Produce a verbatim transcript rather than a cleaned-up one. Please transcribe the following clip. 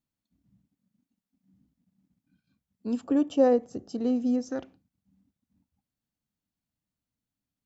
не включается телевизор